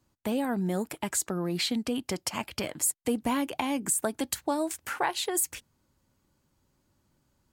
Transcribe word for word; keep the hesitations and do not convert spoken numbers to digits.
They are milk expiration date detectives. They bag eggs like the twelve precious people.